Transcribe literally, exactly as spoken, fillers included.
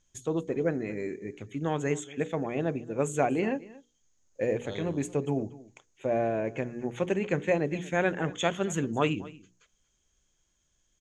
بيصطادوا تقريبا، آه، كان في نوع زي سلحفة معينة بيتغذى عليها، آه، فكانوا ايوه. بيصطادوه. فكان الفترة دي كان فيها اناديل فعلا، انا ما كنتش عارف انزل المية.